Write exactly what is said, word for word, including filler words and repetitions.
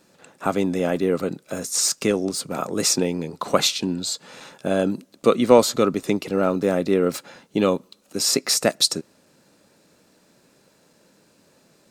having the idea of a, a skills about listening and questions. Um, but you've also got to be thinking around the idea of, you know, the six steps to